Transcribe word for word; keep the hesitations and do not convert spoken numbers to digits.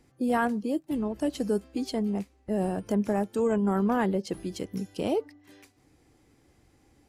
Janë dhjetë minuta që do të piqen me e, temperaturën normale që piqet një kek.